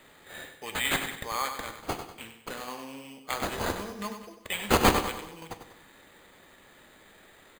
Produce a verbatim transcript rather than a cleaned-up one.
ou disco de placa, então às vezes não, não compensa, é tudo muito